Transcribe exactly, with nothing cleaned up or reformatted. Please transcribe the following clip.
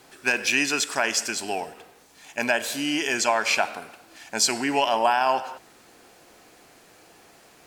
that Jesus Christ is Lord and that he is our shepherd. And so we will allow